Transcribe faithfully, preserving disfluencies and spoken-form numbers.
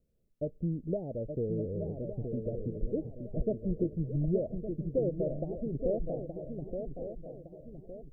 at de lærer deres øh, deres skrift, og så bygger de videre, i stedet for at starte en forfra.